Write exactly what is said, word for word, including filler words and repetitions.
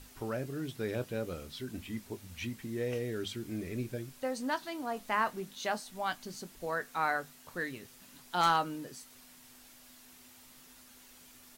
parameters? They have to have a certain G P A or a certain anything? There's nothing like that. We just want to support our queer youth. Um,